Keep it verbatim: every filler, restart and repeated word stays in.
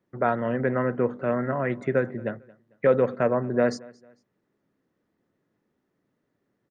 برنامه به نام دختران آیتی را دیدم. یا دختران به دست